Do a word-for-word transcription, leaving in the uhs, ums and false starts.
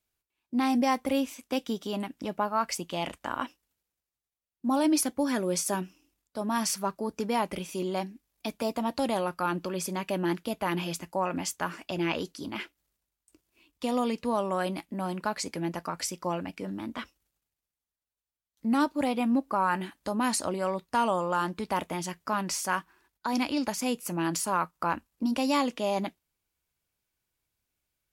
Näin Beatrice tekikin jopa kaksi kertaa. Molemmissa puheluissa Thomas vakuutti Beatricelle, ettei tämä todellakaan tulisi näkemään ketään heistä kolmesta enää ikinä. Kello oli tuolloin noin kaksikymmentäkaksi kolmekymmentä. Naapureiden mukaan Thomas oli ollut talollaan tytärtensä kanssa aina ilta seitsemään saakka, minkä jälkeen